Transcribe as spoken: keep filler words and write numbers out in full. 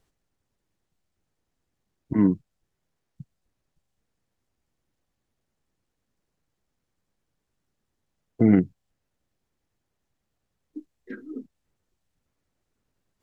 امم. امم.